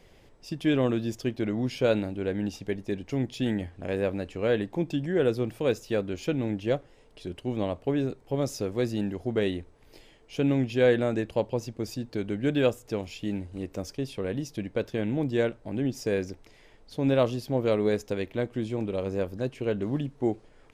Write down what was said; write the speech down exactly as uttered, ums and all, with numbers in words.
Située dans le district de Wushan de la municipalité de Chongqing, la réserve naturelle est contiguë à la zone forestière de Shenlongjia, qui se trouve dans la province voisine du Hubei. Shenlongjia est l'un des trois principaux sites de biodiversité en Chine et est inscrit sur la liste du patrimoine mondial en deux mille seize. Son élargissement vers l'ouest avec l'inclusion de la réserve naturelle de Wulipo